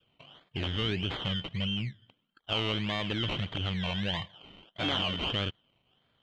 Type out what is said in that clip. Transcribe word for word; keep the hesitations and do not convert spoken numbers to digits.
الزوي دخنت من أول ما بلشنا كل هالمعموعة أنا عم بشارك